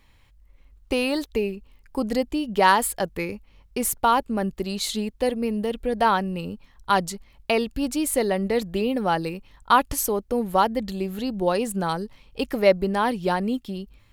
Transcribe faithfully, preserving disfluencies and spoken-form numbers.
ਤੇਲ ਤੇ ਕੁਦਰਤੀ ਗੈਸ ਅਤੇ ਇਸਪਾਤ ਮੰਤਰੀ ਸ਼੍ਰੀ ਧਰਮੇਂਦਰ ਪ੍ਰਧਾਨ ਨੇ ਅੱਜ ਐੱਲਪੀਜੀ ਸਿਲੰਡਰ ਦੇਣ ਵਾਲੇ ਅੱਠ ਸੌ ਤੋਂ ਵੱਧ ਡਿਲਿਵਰੀ ਬੌਇਜ਼ ਨਾਲ ਇੱਕ ਵੈਬੀਨਾਰ ਯਾਨੀ ਕਿ